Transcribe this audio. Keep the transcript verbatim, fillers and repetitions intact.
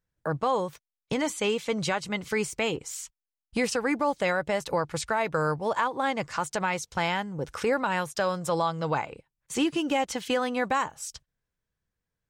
or both, in a safe and judgment-free space. Your Cerebral therapist or prescriber will outline a customized plan with clear milestones along the way, so you can get to feeling your best.